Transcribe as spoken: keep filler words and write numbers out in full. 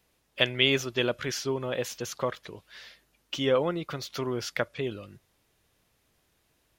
En mezo de la prizono estas korto, kie oni konstruis kapelon.